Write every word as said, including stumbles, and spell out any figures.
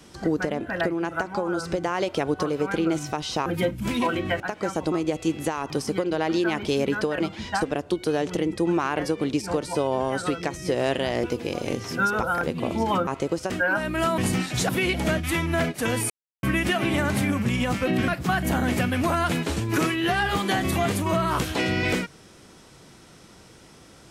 Cutere, con un attacco a un ospedale che ha avuto le vetrine sfasciate. L'attacco è stato mediatizzato secondo la linea che ritorni soprattutto dal trentuno marzo col discorso sui casseur che spacca le cose. Questa...